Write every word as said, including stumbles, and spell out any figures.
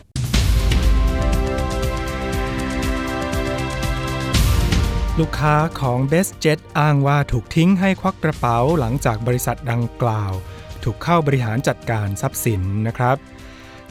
ลูกค้าของ BestJet อ้างว่าถูกทิ้งให้ควักกระเป๋าหลังจากบริษัทดังกล่าวถูกเข้าบริหารจัดการทรัพย์สินนะครับ